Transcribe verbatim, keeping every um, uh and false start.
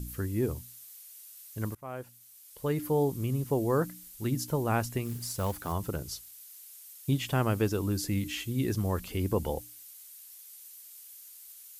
for you. And number five, playful, meaningful work leads to lasting self-confidence. Each time I visit Lucy, she is more capable.